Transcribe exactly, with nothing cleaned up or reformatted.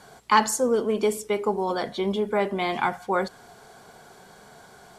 Absolutely despicable that gingerbread men are forced